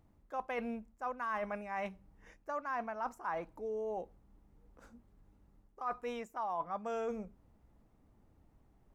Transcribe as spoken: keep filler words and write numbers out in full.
ก็เป็นเจ้านายมันไงเจ้านายมันรับสายกูตอนตีสองอะมึง